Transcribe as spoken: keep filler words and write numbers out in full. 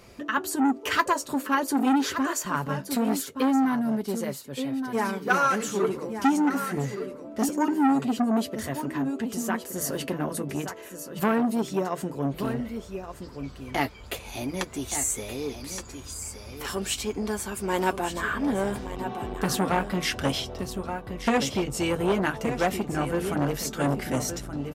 absolut katastrophal zu wenig Spaß habe. Du bist immer nur mit dir selbst beschäftigt. Ja, ja, Entschuldigung. Diesen Gefühl, das unmöglich nur mich betreffen kann. Bitte sagt, dass es euch genauso geht. Wollen wir hier auf den Grund gehen? Erkenne dich selbst. Warum steht denn das auf meiner Banane? Das Orakel spricht. Hörspielserie nach der Graphic Novel von Liv Strömquist.